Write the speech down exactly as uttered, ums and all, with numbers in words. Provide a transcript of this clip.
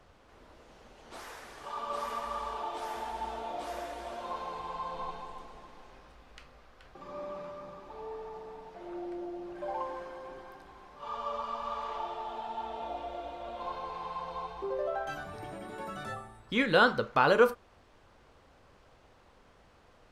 You learned the Ballad of